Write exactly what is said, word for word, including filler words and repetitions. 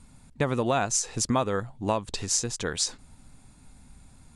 Nevertheless, his mother loved his sisters.